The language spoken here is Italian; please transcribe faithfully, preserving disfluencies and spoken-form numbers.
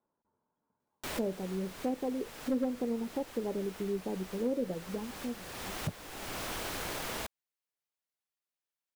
Petali e sepali presentano una forte variabilità di colore dal bianco al rosa.